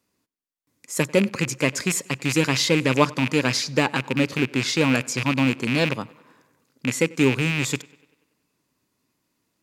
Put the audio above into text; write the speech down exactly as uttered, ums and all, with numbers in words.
Certaines prédicatrices accusaient Rachel d'avoir tenté Rachida à commettre le péché en l'attirant dans les ténèbres, mais cette théorie ne se